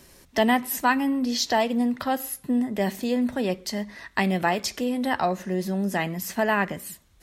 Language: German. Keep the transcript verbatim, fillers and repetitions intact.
Dann erzwangen die steigenden Kosten der vielen Projekte eine weitgehende Auflösung seines Verlages.